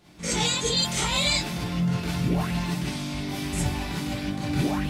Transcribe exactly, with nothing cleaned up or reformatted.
輝きに変える。